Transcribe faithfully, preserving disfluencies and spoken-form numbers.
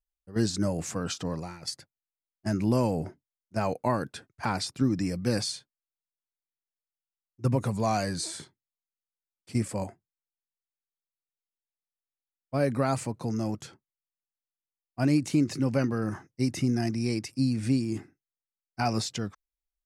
There is no first or last. And lo, thou art passed through the abyss. The Book of Lies, Kifo. Biographical note. On eighteenth November eighteen ninety-eight, E V, Alistair